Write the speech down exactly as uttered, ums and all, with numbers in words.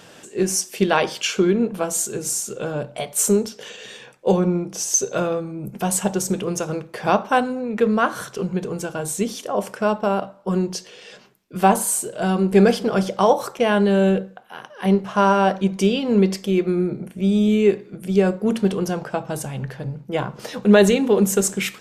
ist vielleicht schön, was ist äh, ätzend und ähm, was hat es mit unseren Körpern gemacht und mit unserer Sicht auf Körper und was, ähm, wir möchten euch auch gerne ein paar Ideen mitgeben, wie wir gut mit unserem Körper sein können. Ja, und mal sehen, wo uns das Gespräch